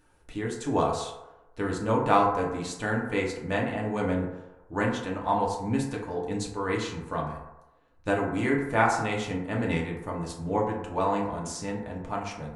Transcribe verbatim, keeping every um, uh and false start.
appears to us, there is no doubt that these stern-faced men and women wrenched an almost mystical inspiration from it, that a weird fascination emanated from this morbid dwelling on sin and punishment.